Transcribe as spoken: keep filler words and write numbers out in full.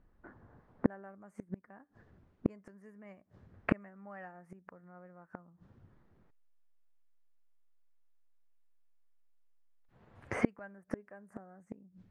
la alarma sísmica y entonces me que me muera así por no haber bajado. Sí, cuando estoy cansada, sí.